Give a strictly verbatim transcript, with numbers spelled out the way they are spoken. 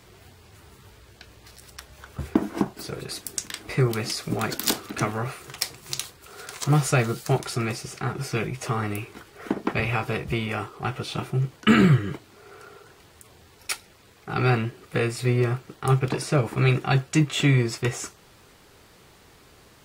So just peel this white cover off. I must say the box on this is absolutely tiny. They have it, the uh, iPod Shuffle. And then there's the uh, iPod itself. I mean, I did choose this